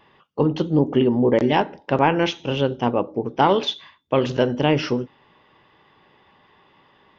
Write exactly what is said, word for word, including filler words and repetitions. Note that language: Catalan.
Com tot nucli emmurallat, Cabanes presentava portals pels d'entrar i sortir.